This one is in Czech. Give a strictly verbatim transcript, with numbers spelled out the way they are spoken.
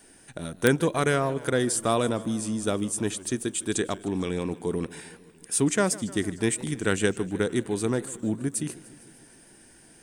Tento areál kraj stále nabízí za víc než třicet čtyři a půl milionu korun. Součástí těch dnešních dražeb bude i pozemek v Údlicích